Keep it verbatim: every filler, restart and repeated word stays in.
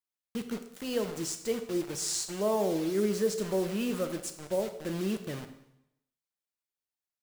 He could feel distinctly the slow, irresistible heave of its bulk beneath him.